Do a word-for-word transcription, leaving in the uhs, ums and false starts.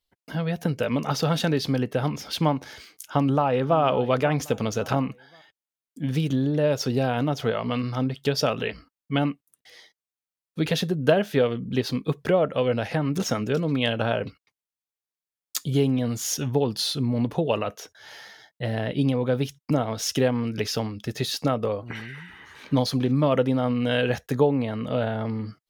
jag vet inte, men alltså han kände ju som en lite, han, som han, han lajva och var gangster på något sätt. Han ville så gärna, tror jag, men han lyckades aldrig. Men det var kanske inte därför jag blev som upprörd över den där händelsen. Det var nog mer det här gängens våldsmonopol, att eh, ingen vågar vittna, skrämd liksom till tystnad, och mm. någon som blir mördad innan eh, rättegången. Eh,